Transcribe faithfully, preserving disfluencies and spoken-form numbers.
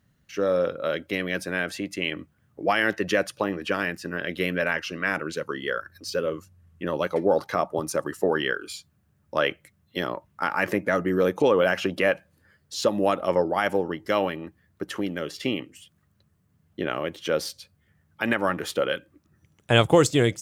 a game against an N F C team. Why aren't the Jets playing the Giants in a game that actually matters every year instead of, you know, like a World Cup once every four years? Like, you know, I, I think that would be really cool. It would actually get somewhat of a rivalry going between those teams. You know, it's just, I never understood it. And of course, you know,